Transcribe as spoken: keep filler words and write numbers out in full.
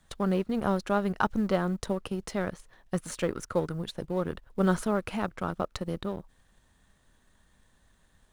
One evening I was driving up and down Torquay Terrace, as the street was called in which they boarded, when I saw a cab drive up to their door.